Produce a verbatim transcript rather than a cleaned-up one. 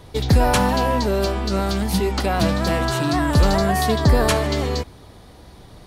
Ficar, vamos ficar pertinho, vamos ficar.